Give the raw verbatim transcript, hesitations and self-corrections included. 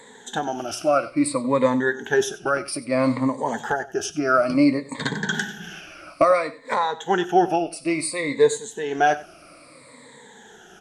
This time I'm going to slide a piece of wood under it in case it breaks again. I don't want to crack this gear. I need it. All right, uh, twenty-four volts D C. This is the Mac.